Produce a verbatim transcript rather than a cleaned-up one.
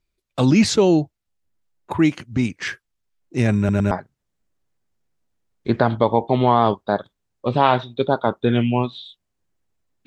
Aliso Creek Beach en uh, Y tampoco cómo adoptar. O sea, siento que acá tenemos